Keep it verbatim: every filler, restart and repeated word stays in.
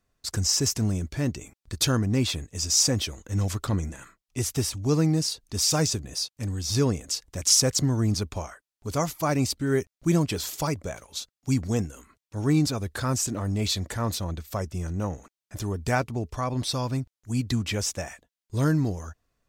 is consistently impending, determination is essential in overcoming them. It's this willingness, decisiveness, and resilience that sets Marines apart. With our fighting spirit, we don't just fight battles, we win them. Marines are the constant our nation counts on to fight the unknown. And through adaptable problem solving, we do just that. Learn more